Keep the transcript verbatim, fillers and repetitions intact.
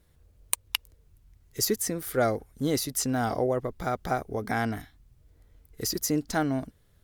Asutene Frau nye asutene a ɔware papaapa wɔ Ghana. Asutene Tano